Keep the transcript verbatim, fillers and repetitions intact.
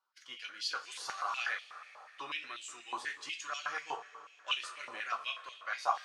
کیونکہ ہمیشہ غصہ آ رہا ہے، تم ان منصوبوں سے جی چرا رہے ہو اور اس پر میرا وقت اور پیسہ